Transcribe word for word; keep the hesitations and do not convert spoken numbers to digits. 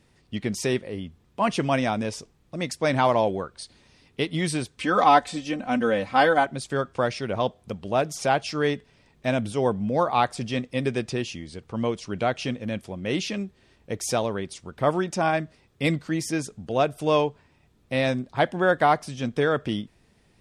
You can save a bunch of money on this. Let me explain how it all works. It uses pure oxygen under a higher atmospheric pressure to help the blood saturate and absorb more oxygen into the tissues. It promotes reduction in inflammation, accelerates recovery time, increases blood flow, and hyperbaric oxygen therapy